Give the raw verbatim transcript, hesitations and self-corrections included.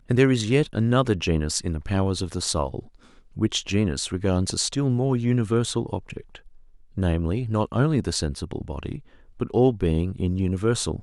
And there is yet another genus in the powers of the soul, which genus regards a still more universal object, namely, not only the sensible body, but all being in universal.